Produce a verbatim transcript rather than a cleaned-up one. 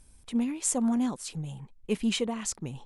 To marry someone else, you mean, if he should ask me?